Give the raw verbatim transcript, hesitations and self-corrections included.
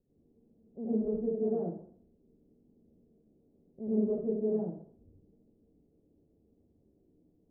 enrojecerás, enrojecerás.